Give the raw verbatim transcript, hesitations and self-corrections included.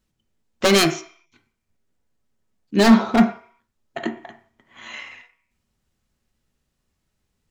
Tenés. No.